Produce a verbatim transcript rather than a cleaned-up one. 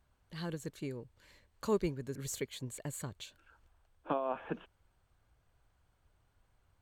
How does it feel, coping with the restrictions as such? Uh, it's